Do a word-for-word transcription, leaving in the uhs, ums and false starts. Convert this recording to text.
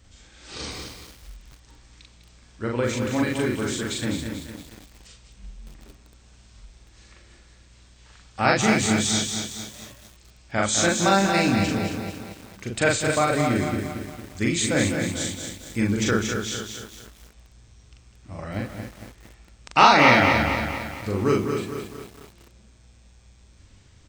Revelation twenty-two, verse sixteen. I, Jesus, have sent my angel to testify to you these things in the churches. All right. I am the root